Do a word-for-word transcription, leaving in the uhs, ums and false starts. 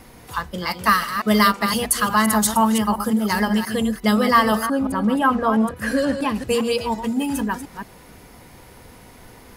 ความเป็นแลกการ์ดเวลาประเทศชาวบ้านชาวช่องเนี่ยเขาขึ้นไปแล้วเราไม่ขึ้นแล้วเวลาเราขึ้นเราไม่ยอมลงคืออย่างตีมรีโอเพนนิ่งสำหรับ